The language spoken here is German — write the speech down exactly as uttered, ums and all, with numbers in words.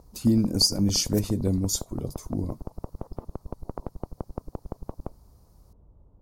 Aktin ist eine Schwäche der Muskulatur.